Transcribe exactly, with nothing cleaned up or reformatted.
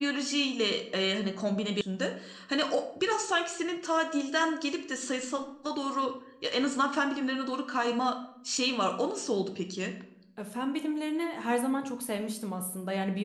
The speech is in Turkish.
biyolojiyle e, hani kombine bir üstünde. Hani o biraz sanki senin ta dilden gelip de sayısala doğru ya en azından fen bilimlerine doğru kayma şeyin var. O nasıl oldu peki? E, Fen bilimlerini her zaman çok sevmiştim aslında. Yani